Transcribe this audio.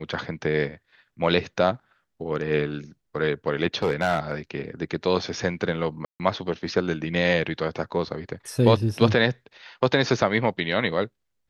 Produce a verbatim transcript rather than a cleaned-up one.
mucha gente molesta por el, por el, por el hecho de nada, de que, de que todo se centre en lo más superficial del dinero y todas estas cosas, ¿viste? Sí, ¿Vos, sí, vos sí. tenés, vos tenés esa misma opinión igual?